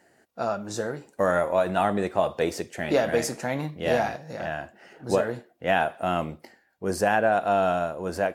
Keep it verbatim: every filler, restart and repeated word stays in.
Uh, Missouri. Or well, in the Army they call it basic training. Yeah, right? basic training. Yeah, yeah. yeah. yeah. Missouri. What, yeah. Um, was that a uh, was that